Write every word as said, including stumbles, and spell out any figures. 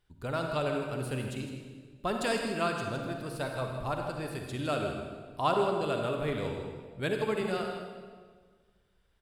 గణాంకాలను అనుసరించి పంచాయతీరాజ్ మంత్రిత్వ శాఖ భారతదేశ జిల్లాలు ఆరు వందల నలభైలో వెనుకబడిన